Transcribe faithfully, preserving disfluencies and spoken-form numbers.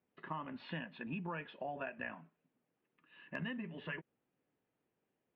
common sense, and he breaks all that down. And then people say,